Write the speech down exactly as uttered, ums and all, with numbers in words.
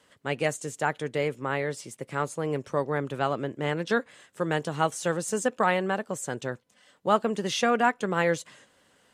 My guest is Doctor Dave Myers. He's the Counseling and Program Development Manager for Mental Health Services at Bryan Medical Center. Welcome to the show, Doctor Myers.